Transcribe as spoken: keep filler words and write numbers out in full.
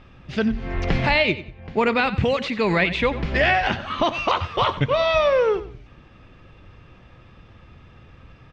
Hey, what about Portugal, Rachel? Yeah!